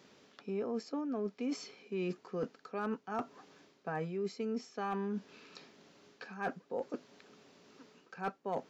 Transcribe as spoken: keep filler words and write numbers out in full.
He also noticed he could climb up by using some cardboard, cardboard